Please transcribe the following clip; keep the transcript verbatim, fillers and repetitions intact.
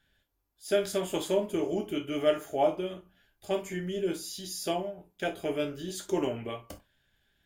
cinq cent soixante route de Valfroide, trente-huit mille six cent quatre-vingt-dix Colombes